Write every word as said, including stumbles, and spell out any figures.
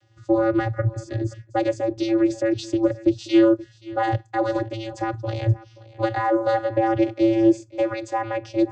For my purposes, like I said, do research, see what fits you, but I went with the Utah plan. What I love about it is every time my kids